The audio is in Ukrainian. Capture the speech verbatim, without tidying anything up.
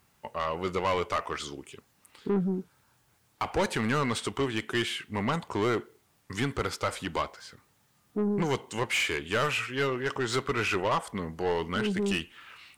видавали також звуки. Угу. А потім в нього наступив якийсь момент, коли він перестав їбатися. Угу. Ну, от, взагалі, я ж я якось запереживав, ну, бо, знаєш, угу. такий,